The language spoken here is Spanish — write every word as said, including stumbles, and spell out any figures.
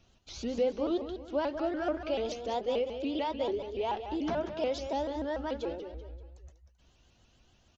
Su debut fue con la Orquesta de Filadelfia y la Orquesta de Nueva York.